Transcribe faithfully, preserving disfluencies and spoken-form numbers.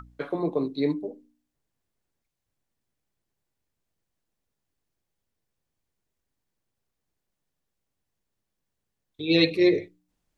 como con tiempo. Y hay que,